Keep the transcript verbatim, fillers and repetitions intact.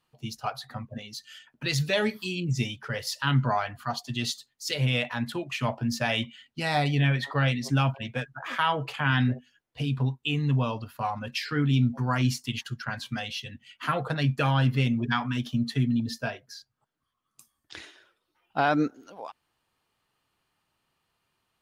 these types of companies. But it's very easy, Chris and Brian, for us to just sit here and talk shop and say, yeah, you know, it's great, it's lovely, but how can people in the world of pharma truly embrace digital transformation? How can they dive in without making too many mistakes? Um,